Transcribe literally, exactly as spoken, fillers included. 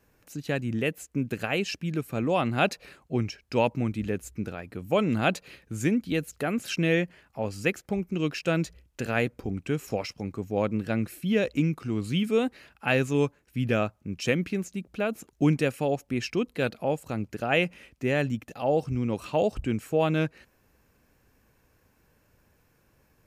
sich ja die letzten drei Spiele verloren hat und Dortmund die letzten drei gewonnen hat, sind jetzt ganz schnell aus sechs Punkten Rückstand drei Punkte Vorsprung geworden. Rang vier inklusive, also wieder ein Champions-League-Platz. Und der VfB Stuttgart auf Rang drei, der liegt auch nur noch hauchdünn vorne.